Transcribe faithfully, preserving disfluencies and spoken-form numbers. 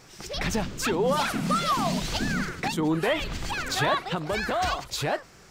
가자. 좋아. 좋은데? 샷! 한 번 더. 샷!